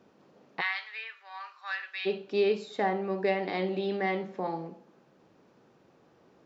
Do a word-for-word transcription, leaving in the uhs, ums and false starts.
An Wei Wang, Holweg, K. Shanmugam, and Li Man Fong.